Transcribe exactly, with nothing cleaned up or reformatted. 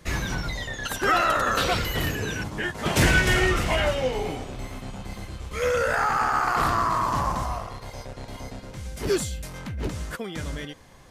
よし、今夜のメニュー